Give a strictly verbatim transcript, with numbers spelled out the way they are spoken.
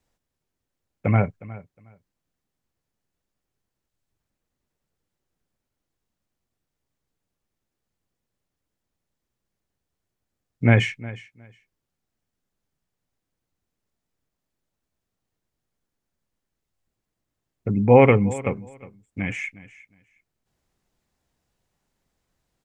تمام. ماشي. البار المستوي. ماشي.